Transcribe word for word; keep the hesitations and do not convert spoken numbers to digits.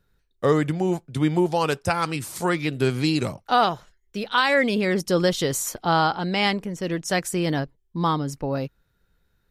Or do, move, do we move on to Tommy friggin' DeVito? Oh, the irony here is delicious. Uh, a man considered sexy and a mama's boy.